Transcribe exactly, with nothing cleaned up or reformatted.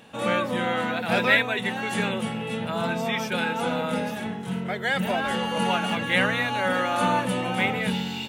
Where's your uh, name of Yakuzil uh, Sisha is uh, my grandfather. What, Hungarian or uh, Romanian?